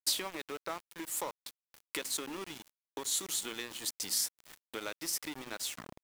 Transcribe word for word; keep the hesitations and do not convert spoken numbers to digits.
est d'autant plus forte qu'elle se nourrit aux sources de l'injustice, de la discrimination,